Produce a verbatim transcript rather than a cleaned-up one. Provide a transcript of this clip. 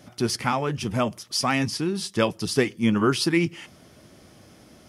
Baptist College of Health Sciences, Delta State University,